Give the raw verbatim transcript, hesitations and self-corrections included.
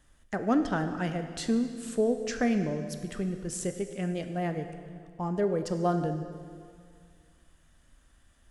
At one time, I had two full train loads between the Pacific and the Atlantic on their way to London.